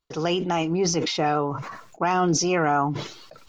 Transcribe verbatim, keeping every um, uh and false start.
late night music show Ground Zero.